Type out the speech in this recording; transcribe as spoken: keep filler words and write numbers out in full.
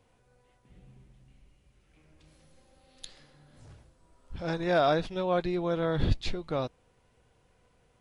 And yeah, I have no idea whether Cho'Gath